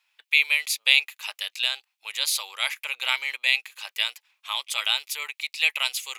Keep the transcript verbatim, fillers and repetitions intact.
payments bank खात्यांतल्यान म्हज्या सौराष्ट्र ग्रामीण बँक खात्यांत हांव चडांत चड कितले ट्रान्स्फर